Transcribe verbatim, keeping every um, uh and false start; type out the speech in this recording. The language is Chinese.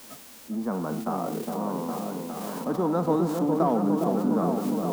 影响蛮大的，蛮大的。而且我们那时候是输到我们董事长